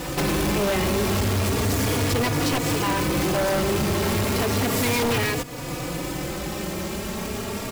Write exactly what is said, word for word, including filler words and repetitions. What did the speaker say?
Ayan. Sinap-sap lang doon. Sap-sap na yan lahat.